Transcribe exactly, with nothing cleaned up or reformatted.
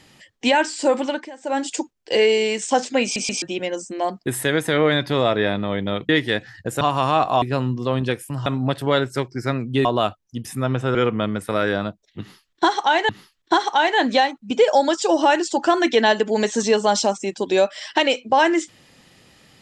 Diğer serverlara kıyasla bence çok e, saçma iş, iş diyeyim en azından. E, seve seve oynatıyorlar yani oyunu. Diyor ki mesela ha ha ha al, yanında da oynayacaksın. Ha, maçı bu halde soktuysan gel ala gibisinden mesaj veriyorum ben mesela yani. Hah aynen. Hah aynen. Yani bir de o maçı o hale sokan da genelde bu mesajı yazan şahsiyet oluyor. Hani bahanesi